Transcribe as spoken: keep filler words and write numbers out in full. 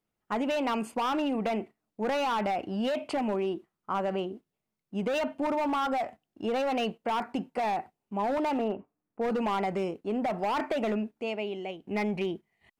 அதுவே நாம் சுவாமியுடன் உரையாட ஏற்ற மொழி. ஆகவே இதயபூர்வமாக இறைவனை பிரார்த்திக்க மௌனமே போதுமானது. எந்த வார்த்தைகளும் தேவையில்லை. நன்றி.